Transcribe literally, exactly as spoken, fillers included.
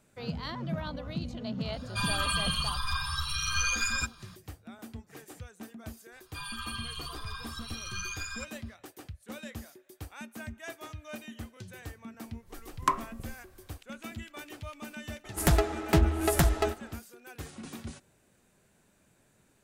And around the region ahead to show us their stuff.